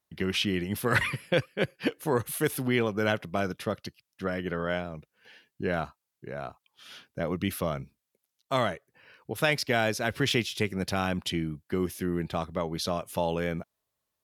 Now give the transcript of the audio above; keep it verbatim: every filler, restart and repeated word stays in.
negotiating for for a fifth wheel and then have to buy the truck to drag it around. Yeah, yeah, that would be fun. All right. Well, thanks, guys. I appreciate you taking the time to go through and talk about what we saw at Fall In.